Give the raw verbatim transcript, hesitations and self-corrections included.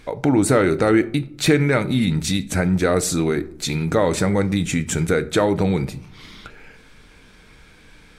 布鲁塞尔有大约一千辆伊影机参加示威，警告相关地区存在交通问题。